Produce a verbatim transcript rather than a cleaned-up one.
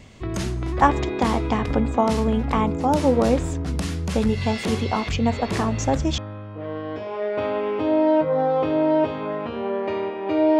After that, tap on following and followers. Then you can see the option of account suggestion.